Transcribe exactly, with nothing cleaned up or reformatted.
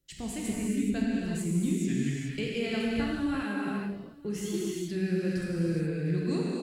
Je pensais que c'était nu, pas nu, non, c'est nu. Et, et alors, parle-moi aussi de votre logo.